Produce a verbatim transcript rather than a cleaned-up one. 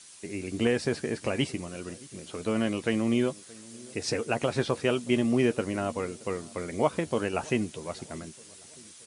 Y el inglés es, es clarísimo, en el, sobre todo en el Reino Unido, que se, la clase social viene muy determinada por el, por, el, por el lenguaje y por el acento, básicamente.